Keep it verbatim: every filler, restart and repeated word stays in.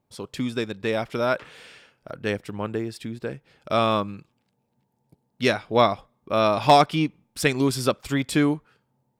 So Tuesday, the day after that, uh, day after Monday is Tuesday. Um, yeah, wow. Uh, hockey, Saint Louis is up three two.